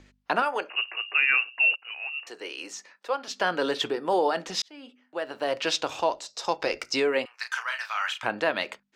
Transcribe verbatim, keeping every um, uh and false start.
And I went to these to understand a little bit more and to see whether they're just a hot topic during the coronavirus pandemic,